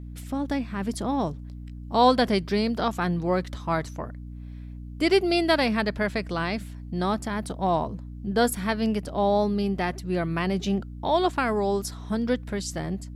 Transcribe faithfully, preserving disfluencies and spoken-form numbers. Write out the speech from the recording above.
felt I have it all. All that I dreamed of and worked hard for. Did it mean that I had a perfect life? Not at all. Does having it all mean that we are managing all of our roles one hundred percent?